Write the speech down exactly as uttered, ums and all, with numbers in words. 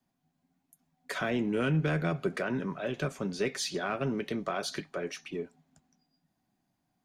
Kai Nürnberger begann im Alter von sechs Jahren mit dem Basketballspiel.